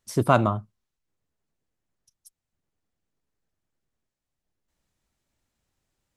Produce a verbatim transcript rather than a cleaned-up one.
吃饭吗？